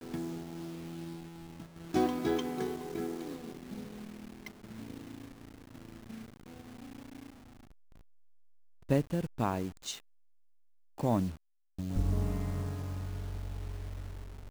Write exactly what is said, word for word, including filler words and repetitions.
Peter Pajić, konj.